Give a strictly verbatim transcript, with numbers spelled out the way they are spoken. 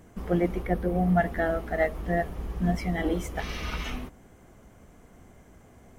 Su política tuvo un marcado carácter nacionalista.